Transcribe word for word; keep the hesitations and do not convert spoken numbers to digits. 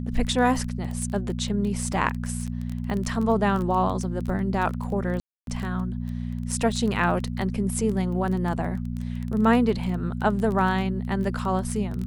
The picturesqueness of the chimney stacks and tumble-down walls of the burned-out quarters of the town, stretching out and concealing one another, reminded him of the Rhine and the Colosseum.